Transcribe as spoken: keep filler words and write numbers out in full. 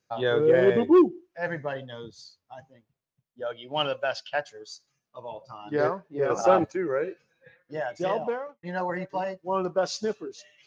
Yogi. Everybody knows, I think, Yogi, one of the best catchers of all time. Yeah, yeah. The son too, right? Yeah, Del Barrow. You know where he played? One of the best sniffers.